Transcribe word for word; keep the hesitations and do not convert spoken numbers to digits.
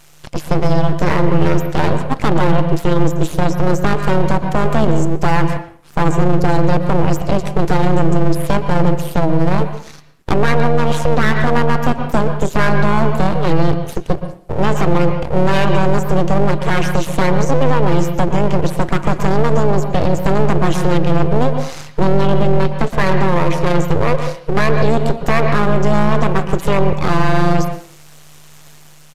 Bize bir yorumda ambulans geldi. Bu kadar yapacağımız düşünüyorsunuz. Zaten doktor değiliz. Daha fazla müdahale yapamayız. İlk müdahale dediğimiz şey böyle bir şey oluyor. E ben bunları şimdi aklıma not ettim. Güzel de oldu. Yani çünkü ne zaman, nerede, nasıl bir durumla karşılaşacağımızı bilemeyiz. Dediğim gibi sokakta tanımadığımız bir insanın da başına gelebilir. Bunları bilmekte fayda var her zaman. Ben YouTube'dan videoya da bakacağım. Ee,